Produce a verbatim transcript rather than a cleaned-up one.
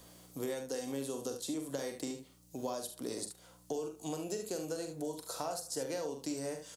where the image of the chief deity was placed। और मंदिर के अंदर एक बहुत खास जगह होती है